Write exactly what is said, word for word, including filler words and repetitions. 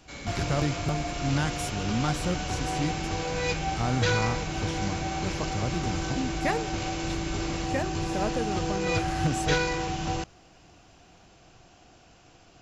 כתב פלנק מקסוול, מסה בסיסית על החשמל. איפה, קראתי את זה נכון? כן, כן, קראת את זה נכון מאוד.